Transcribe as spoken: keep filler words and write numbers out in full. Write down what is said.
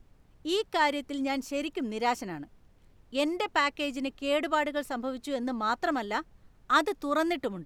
ഈ കാര്യത്തിൽ ഞാൻ ശരിക്കും നിരാശനാണ്. എൻറെ പാക്കേജിന് കേടുപാടുകൾ സംഭവിച്ചു എന്ന് മാത്രമല്ല, അത് തുറന്നിട്ടുമുണ്ട്!